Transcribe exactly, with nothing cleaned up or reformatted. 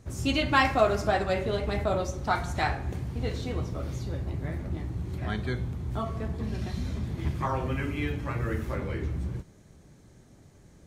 He did my photos, by the way. If you like my photos, talk to Scott. He did Sheila's photos too, I think, right? Yeah. Okay. Mine too. Oh, good. Okay. Carl Manoogian, Primary Title Agency.